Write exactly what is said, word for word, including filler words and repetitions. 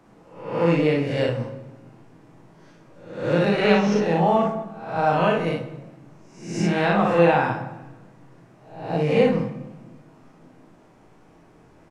Muy bien, Guillermo. Yo tendría mucho temor a la muerte si mi alma fuera a Guillermo.